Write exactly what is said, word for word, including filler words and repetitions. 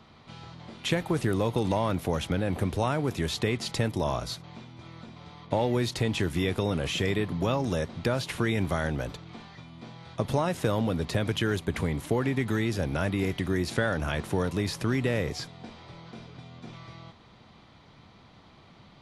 Check with your local law enforcement and comply with your state's tint laws. Always tint your vehicle in a shaded, well-lit, dust-free environment. Apply film when the temperature is between forty degrees and ninety-eight degrees Fahrenheit for at least three days.